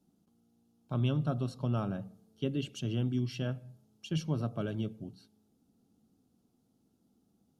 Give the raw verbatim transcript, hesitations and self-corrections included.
Pamięta doskonale: kiedyś przeziębił się, przyszło zapalenie płuc.